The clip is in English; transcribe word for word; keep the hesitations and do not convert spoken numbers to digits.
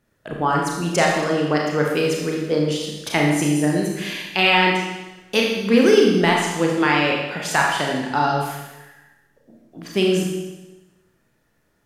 at once. We definitely went through a phase where we binged ten seasons, and it really messed with my perception of things